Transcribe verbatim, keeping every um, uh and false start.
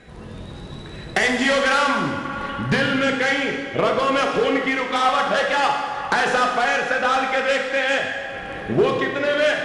angiogram, दिल में कहीं रगों में खून की रुकावट है क्या, ऐसा पैर से डाल के देखते हैं, वो कितने में